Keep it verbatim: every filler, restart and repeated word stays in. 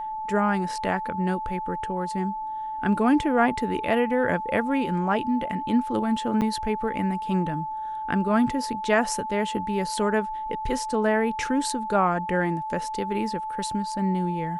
drawing a stack of notepaper towards him. "I'm going to write to the editor of every enlightened and influential newspaper in the kingdom. I'm going to suggest that there should be a sort of epistolary truce of God during the festivities of Christmas and New Year."